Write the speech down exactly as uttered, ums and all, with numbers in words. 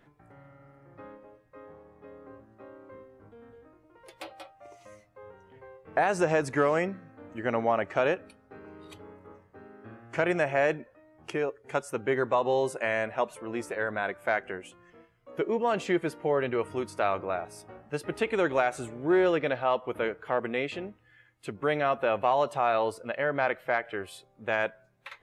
As the head's growing, you're going to want to cut it. Cutting the head kill, cuts the bigger bubbles and helps release the aromatic factors. The Houblon Chouffe is poured into a flute-style glass. This particular glass is really going to help with the carbonation to bring out the volatiles and the aromatic factors that